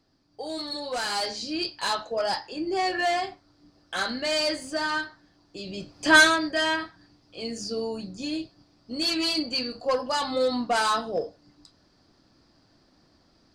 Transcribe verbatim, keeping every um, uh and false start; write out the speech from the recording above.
umubaji akora intebe, ameza, ibitanda, inzugi n'ibindi bikorwa mu mbaho.